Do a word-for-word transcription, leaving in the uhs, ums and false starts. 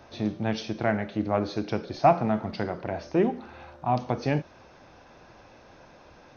Najčešće traju nekih dvadeset četiri sata, nakon čega prestaju, a pacijent